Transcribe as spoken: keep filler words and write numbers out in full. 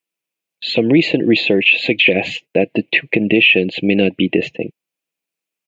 Some recent research suggests that the two conditions may not be distinct.